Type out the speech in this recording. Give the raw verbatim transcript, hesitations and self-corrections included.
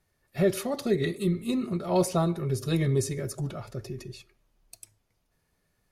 Er hält Vorträge im In- und Ausland und ist regelmäßig als Gutachter tätig.